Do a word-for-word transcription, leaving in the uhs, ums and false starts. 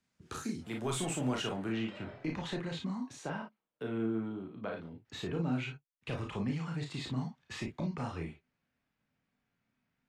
Prix. Les boissons sont moins chères en Belgique. Et pour ces placements? Ça, euh... bah non. C'est dommage, car votre meilleur investissement, c'est comparer.